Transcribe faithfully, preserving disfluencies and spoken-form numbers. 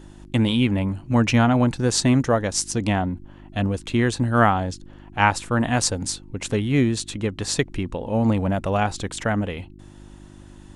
In the evening, Morgiana went to the same druggists again, and with tears in her eyes, asked for an essence which they used to give to sick people only when at the last extremity.